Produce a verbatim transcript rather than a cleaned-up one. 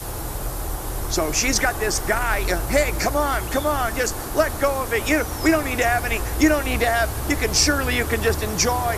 So she's got this guy, uh, hey, come on, come on, just let go of it. You, we don't need to have any, you don't need to have, you can, surely you can just enjoy